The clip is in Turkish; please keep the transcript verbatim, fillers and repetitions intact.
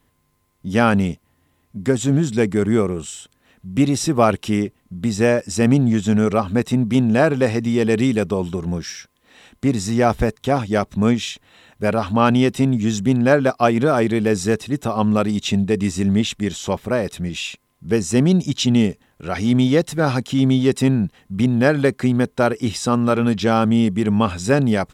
Yani gözümüzle görüyoruz. Birisi var ki bize zemin yüzünü rahmetin binlerle hediyeleriyle doldurmuş. Bir ziyafetkâh yapmış ve rahmaniyetin yüzbinlerle ayrı ayrı lezzetli taamları içinde dizilmiş bir sofra etmiş ve zemin içini rahimiyet ve hakimiyetin binlerle kıymetdar ihsanlarını cami bir mahzen yapmış.